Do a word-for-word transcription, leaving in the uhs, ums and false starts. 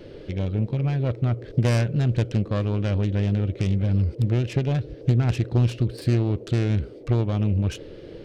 az önkormányzatnak, de nem tettünk arról le, hogy legyen Örkényben bölcsőde. Egy másik konstrukciót próbálunk most